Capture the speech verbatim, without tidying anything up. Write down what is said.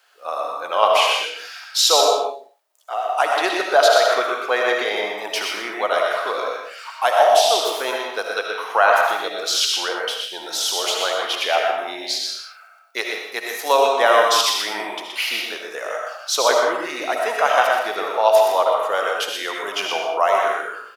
uh, an option. So uh, I did the best I could to play the game and to read what I could. I also think that the crafting of the script in the source language Japanese, it, it flowed downstream to keep it there. So I really, I think I have to give an awful lot of credit to the original writer